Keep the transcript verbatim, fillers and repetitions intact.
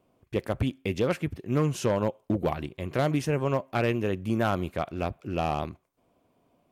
P H P e JavaScript non sono uguali, entrambi servono a rendere dinamica la, la